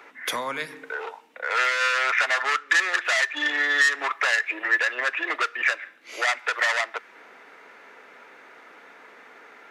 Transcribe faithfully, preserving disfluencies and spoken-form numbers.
Tole. Sana booddee sa'aatii murtaa'e fi nu hidhanii matii nu gadhiisan wanta biraa wanta